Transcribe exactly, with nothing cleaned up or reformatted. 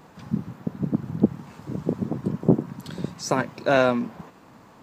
Sci um,